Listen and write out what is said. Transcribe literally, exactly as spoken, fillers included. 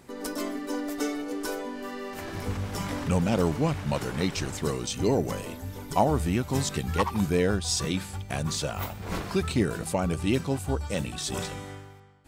No matter what Mother Nature throws your way, our vehicles can get you there safe and sound. Click here to find a vehicle for any season.